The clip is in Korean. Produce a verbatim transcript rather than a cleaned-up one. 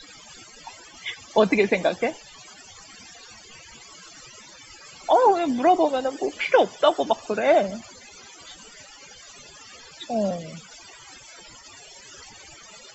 어떻게 생각해? 어, 왜 물어보면은 뭐 필요 없다고 막 그래. 어.